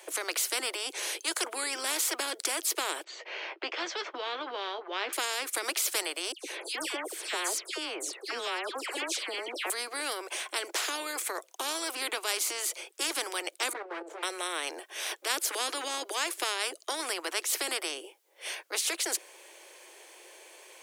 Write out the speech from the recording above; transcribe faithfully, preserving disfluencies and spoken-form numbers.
From Xfinity, you could worry less about dead spots. Because with wall-to-wall Wi-Fi from Xfinity, you get fast speeds, reliable connection in every room, and power for all of your devices, even when everyone's online. That's wall-to-wall Wi-Fi only with Xfinity. Restrictions